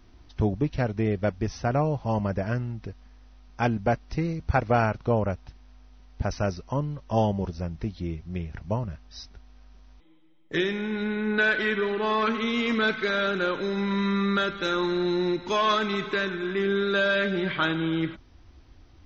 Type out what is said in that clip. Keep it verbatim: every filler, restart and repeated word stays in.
توبه کرده و به صلاح آمده اند، البته پروردگارت پس از آن آمرزنده مهربان است. إن إبراهيم كان أمة قانتا لله حنيفا